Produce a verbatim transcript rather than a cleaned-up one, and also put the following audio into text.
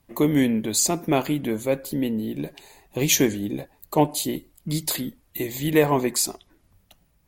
Communes de Sainte-Marie-de-Vatimesnil, Richeville, Cantiers, Guitry et Villers-en-Vexin.